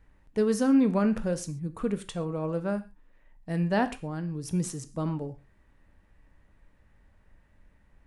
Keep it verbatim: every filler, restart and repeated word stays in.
There was only one person who could have told Oliver, and that one was Missus Bumble.